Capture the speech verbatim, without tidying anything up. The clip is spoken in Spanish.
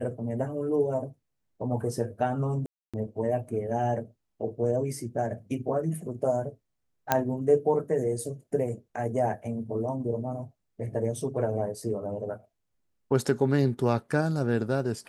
¿Me recomiendas un lugar como que cercano donde me pueda quedar o pueda visitar y pueda disfrutar algún deporte de esos tres allá en Colombia, hermano? Estaría súper agradecido, la verdad. Pues te comento, acá la verdad es